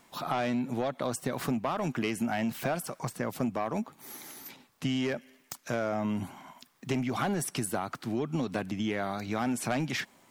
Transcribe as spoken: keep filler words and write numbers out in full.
ein Wort aus der Offenbarung lesen, ein Vers aus der Offenbarung, die ähm, dem Johannes gesagt wurden oder die Johannes reingeschrieben